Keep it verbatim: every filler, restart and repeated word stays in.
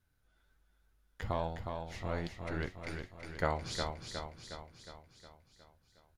Carl Friedrich Gauss.